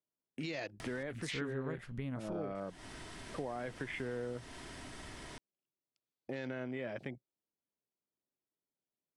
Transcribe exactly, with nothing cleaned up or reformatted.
Yeah, Durant for sure. You're right for being a fool. Uh, Kawhi for sure. And then, yeah, I think